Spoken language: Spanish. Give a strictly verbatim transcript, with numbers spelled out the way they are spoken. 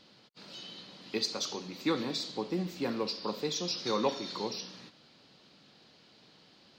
Estas condiciones potencian los procesos geológicos